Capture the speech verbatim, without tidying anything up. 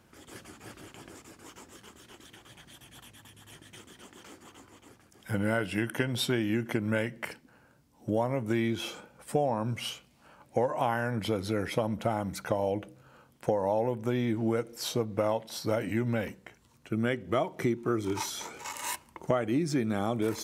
And as you can see, you can make one of these forms, or irons as they're sometimes called, for all of the widths of belts that you make. To make belt keepers is quite easy now. Just